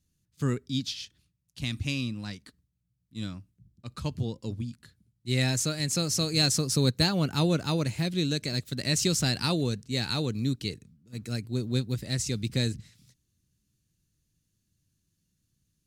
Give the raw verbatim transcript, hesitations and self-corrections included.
for each campaign, like, you know, a couple a week. Yeah, so and so so yeah, so so with that one, I would I would heavily look at, like, for the S E O side, I would yeah, I would nuke it like like with with, with S E O, because